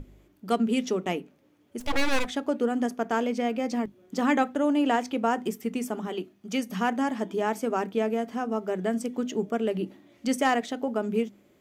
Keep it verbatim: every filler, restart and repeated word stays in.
गंभीर चोट आई। इसके बाद आरक्षक को तुरंत अस्पताल ले जाया गया, जहां जहां डॉक्टरों ने इलाज के बाद स्थिति संभाली। जिस धारदार हथियार से वार किया गया था वह गर्दन से कुछ ऊपर लगी, जिससे आरक्षक को गंभीर